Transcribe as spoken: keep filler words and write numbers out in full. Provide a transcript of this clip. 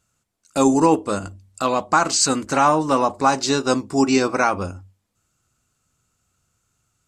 Europa, a la part central de la platja d'Empuriabrava.